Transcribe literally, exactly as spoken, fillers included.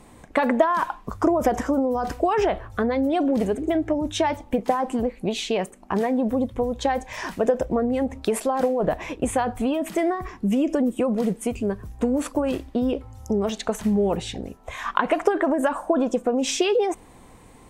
Когда кровь отхлынула от кожи, она не будет в этот момент получать питательных веществ, она не будет получать в этот момент кислорода, и, соответственно, вид у нее будет действительно тусклый и немножечко сморщенный. А как только вы заходите в помещение,